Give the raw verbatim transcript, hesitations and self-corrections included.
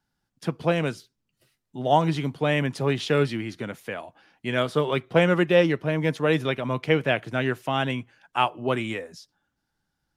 to play him as long as you can play him until he shows you he's going to fail. You know, so like play him every day. You're playing against righties. Like I'm okay with that because now you're finding out what he is.